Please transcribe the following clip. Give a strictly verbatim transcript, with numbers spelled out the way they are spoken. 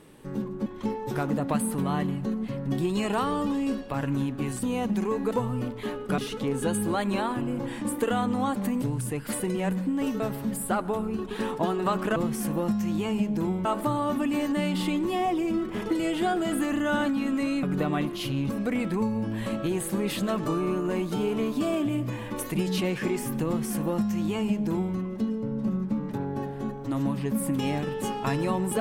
Когда послали генералы парней без недруга бой, кашки заслоняли страну от них в смертный бой с собой. Он вокруг, вот я иду, овавленной шинели лежал израненный, когда мальчик в бреду, и слышно было еле-еле: встречай, Христос, вот я иду. Но может смерть о нем